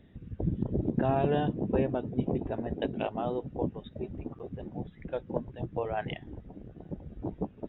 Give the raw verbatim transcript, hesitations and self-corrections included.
Gala fue magníficamente aclamado por los críticos de música contemporánea.